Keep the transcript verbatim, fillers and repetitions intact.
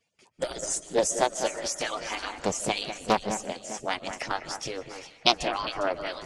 those the sensors still have the same deficits when it comes to interoperability.